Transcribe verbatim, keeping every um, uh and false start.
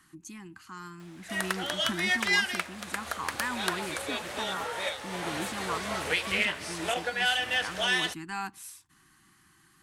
健康，说明可能是我水平比较好，但我也确实看到，嗯，有一些网友分享过一些故事，然后我觉得。